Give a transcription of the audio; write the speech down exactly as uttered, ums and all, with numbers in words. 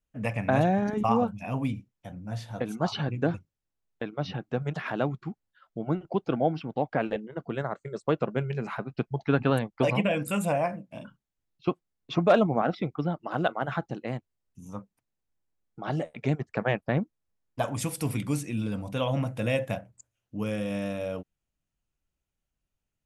ده كان مشهد أيوه، صعب قوي، كان مشهد صعب المشهد ده جدا. المشهد ده من حلاوته ومن كتر ما هو مش متوقع، لاننا كلنا عارفين ان سبايدر مان مين اللي حبيبته تموت كده كده هينقذها. اكيد هينقذها يعني. شوف، شوف بقى لما ما عرفش ينقذها معلق معانا حتى الان. بالظبط. معلق جامد كمان، فاهم؟ لا، وشفته في الجزء اللي لما طلعوا هما الثلاثه و...